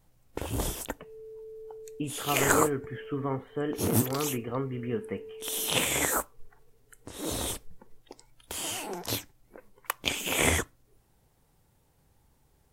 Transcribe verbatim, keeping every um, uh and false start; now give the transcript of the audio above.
Il travailla le plus souvent seul et loin des grandes bibliothèques.